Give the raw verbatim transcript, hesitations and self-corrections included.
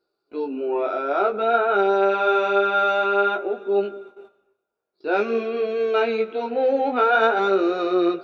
أنتم وآباؤكم سميتموها أنتم